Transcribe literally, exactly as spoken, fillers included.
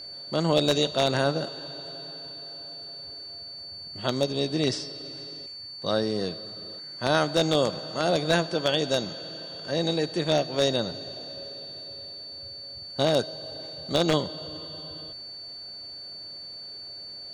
من هو الذي قال هذا؟ محمد بن إدريس. طيب ها عبد النور، ما لك ذهبت بعيدا، أين الاتفاق بيننا؟ هات من هو؟